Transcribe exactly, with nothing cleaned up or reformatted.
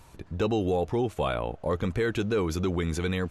double wall profile are compared to those of the wings of an airplane.